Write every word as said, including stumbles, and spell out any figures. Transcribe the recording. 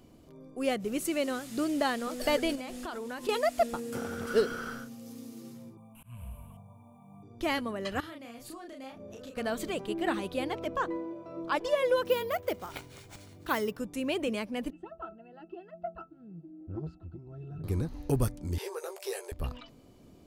උයා දිවිසි වෙනවා, දුන් දානවා, පැදෙන්නේ නැහැ, කරුණා කියන්නත් එපා. කෑමවල රහ නැහැ, සුවඳ නැහැ. එක එක දවසට එක එක රහයි කියන්නත් එපා. අඩි ඇල්ලුවා කියන්නත් එපා. කල්ලිකුත් වීමේ දිනයක් නැති නිසා පරණ වෙලා කියන්නත් එපා. රෝස් කුකින් ඔයිල් අරගෙන ඔබත් මෙහෙමනම් කියන්න එපා.